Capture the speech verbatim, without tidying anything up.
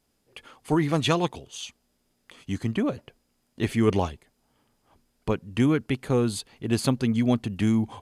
for evangelicals. You can do it if you would like, but do it because it is something you want to do